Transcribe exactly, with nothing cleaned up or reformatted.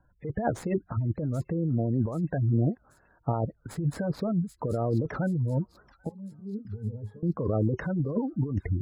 ᱮᱴᱟᱜ ᱥᱮᱫ ᱦᱟᱱᱛᱮ ᱱᱟᱛᱮ ᱢᱚᱱ ᱵᱟᱝ ᱛᱟᱦᱮᱱᱟ ᱟᱨ ᱥᱤᱨᱥᱟᱥᱚᱱ ᱠᱚᱨᱟᱣ ᱞᱮᱠᱷᱟᱱ ᱦᱚᱸ ᱚᱱᱟ ᱵᱚᱡᱽᱨᱟᱥᱚᱱ ᱠᱚᱨᱟᱣ ᱞᱮᱠᱷᱟᱱ ᱫᱚ ᱜᱚᱱᱴᱷᱤ